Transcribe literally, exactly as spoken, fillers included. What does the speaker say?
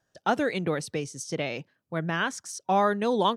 other indoor spaces today where masks are no longer